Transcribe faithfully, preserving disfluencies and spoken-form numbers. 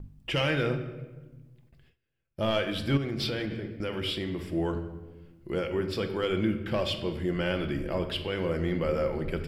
China uh, is doing and saying things never seen before. It's like we're at a new cusp of humanity. I'll explain what I mean by that when we get to